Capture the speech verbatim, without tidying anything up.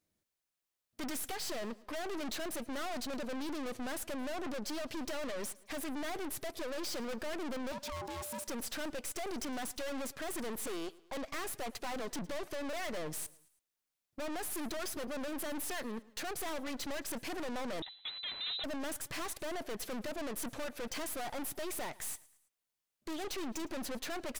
The discussion, grounded in Trump's acknowledgement of a meeting with Musk and notable G O P donors, has ignited speculation regarding the nature of the assistance Trump extended to Musk during his presidency, an aspect vital to both their narratives. While Musk's endorsement remains uncertain, Trump's outreach marks a pivotal moment, given Musk's past benefits from government support for Tesla and SpaceX. The intrigue deepens with Trump